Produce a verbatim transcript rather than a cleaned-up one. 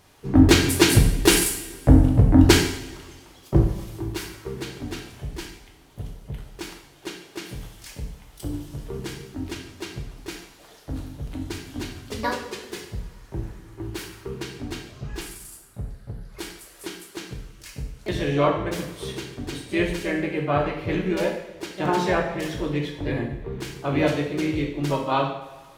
इस रिजॉर्ट में कुछ स्टेयर्स चढ़ने के बाद एक हिल व्यू है जहाँ से आप हिल्स को देख सकते हैं। अभी आप देखेंगे कि कुंभा बाग